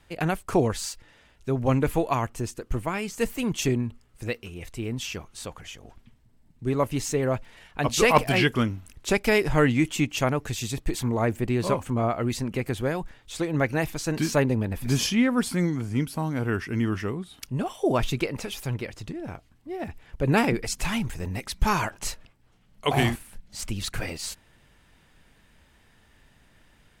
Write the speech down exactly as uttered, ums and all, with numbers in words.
And of course, the wonderful artist that provides the theme tune for the A F T N show, soccer show. We love you, Sarah. And up check, to, up to out, check out her YouTube channel, because she's just put some live videos oh. up from a, a recent gig as well. She's looking magnificent, Did, sounding magnificent. Does she ever sing the theme song at her any of her shows? No, I should get in touch with her and get her to do that. Yeah. But now it's time for the next part okay. of Steve's quiz.